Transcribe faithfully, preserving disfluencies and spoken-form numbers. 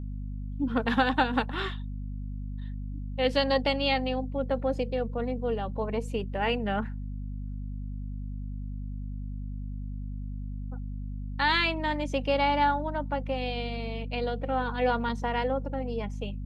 Eso no tenía ni un punto positivo por ningún lado, pobrecito. Ay, no. Ay, no, ni siquiera era uno para que el otro a- lo amasara al otro y así.